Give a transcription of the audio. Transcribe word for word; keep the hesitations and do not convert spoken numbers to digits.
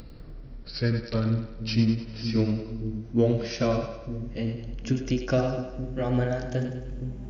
Senpan Jin Seong, Wang Sha, and Juthika Ramanathan.